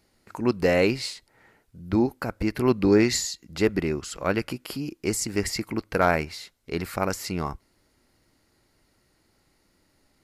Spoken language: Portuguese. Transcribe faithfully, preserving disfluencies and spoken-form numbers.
versículo dez do capítulo dois de Hebreus. Olha o que, que esse versículo traz. Ele fala assim, ó.